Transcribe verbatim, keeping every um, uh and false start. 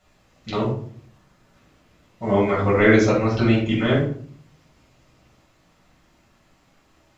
¿no? O mejor regresarnos al veintinueve.